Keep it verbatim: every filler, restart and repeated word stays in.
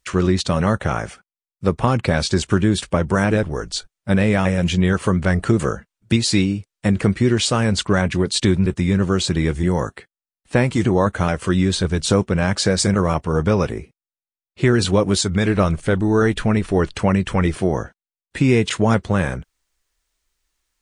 Released on Archive. The podcast is produced by Brad Edwards, an A I engineer from Vancouver, B C, and computer science graduate student at the University of York. Thank you to Archive for use of its open access interoperability. Here is what was submitted on February twenty-fourth, twenty twenty-four. P H Y Plan.